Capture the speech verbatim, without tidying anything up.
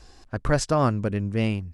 I pressed on, but in vain.